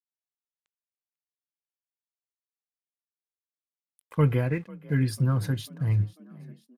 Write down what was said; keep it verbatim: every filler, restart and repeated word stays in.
Forget it, there is no such thing.